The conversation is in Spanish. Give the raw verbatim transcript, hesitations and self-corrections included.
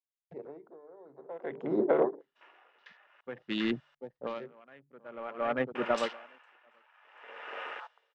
Qué rico, ¿no? ¿Qué pasa aquí, cabrón? Pues sí, lo, lo van a disfrutar, lo, van lo van a disfrutar porque